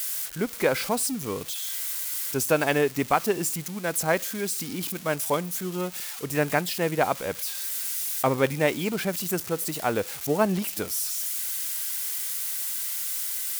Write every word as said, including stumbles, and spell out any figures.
Lübcke erschossen wird, das dann eine Debatte ist, die du in der Zeit führst, die ich mit meinen Freunden führe und die dann ganz schnell wieder abebbt. Aber bei D I N A E beschäftigt das plötzlich alle. Woran liegt es?